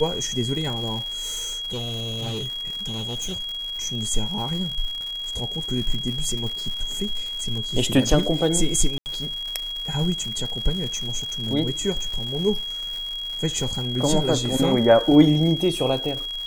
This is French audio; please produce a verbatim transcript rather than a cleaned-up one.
Toi, je suis désolé, hein, dans, dans, dans l'aventure, tu ne sers à rien. Tu te rends compte que depuis le début, c'est moi qui ai tout fait. C'est moi qui ai fait. Et je te tiens compagnie. C'est moi qui. Ah oui, tu me tiens compagnie, tu manges surtout ma oui. nourriture, tu prends mon eau. En fait, je suis en train de me Comment dire, là, j'ai faim. Il y a eau illimitée sur la terre.